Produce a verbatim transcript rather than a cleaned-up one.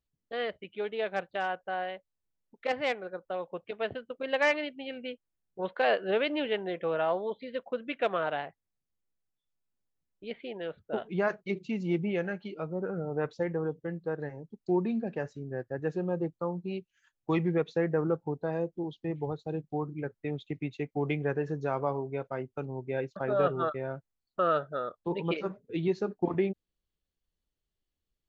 Security का खर्चा आता है, वो कैसे हैंडल करता होगा? खुद के पैसे तो कोई लगाएगा नहीं इतनी जल्दी। उसका रेवेन्यू जनरेट हो रहा है, वो उसी से खुद भी कमा रहा है। ये सीन है उसका। तो यार एक चीज ये भी है ना कि अगर वेबसाइट डेवलपमेंट कर रहे हैं तो कोडिंग का क्या सीन रहता है? जैसे मैं देखता हूँ कि कोई भी वेबसाइट डेवलप होता है तो उसपे बहुत सारे कोड लगते हैं, उसके पीछे कोडिंग रहता है, जैसे जावा हो गया, पाइथन हो गया, हाँ स्पाइडर हो हाँ गया। हाँ हाँ, तो देखिए। मतलब ये सब कोडिंग।